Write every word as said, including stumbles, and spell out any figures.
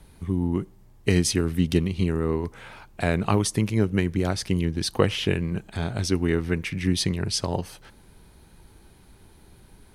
who is your vegan hero? And I was thinking of maybe asking you this question uh, as a way of introducing yourself.